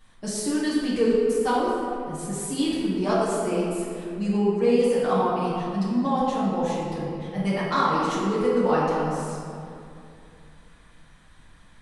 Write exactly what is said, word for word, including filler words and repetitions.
As soon as we go south and secede from the other states, we will raise an army and march on Washington, and then I shall live in the White House.